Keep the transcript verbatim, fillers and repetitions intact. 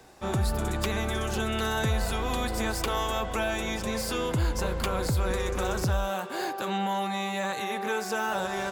Твой день уже наизусть, я снова произнесу: закрой свои глаза, там молния и гроза.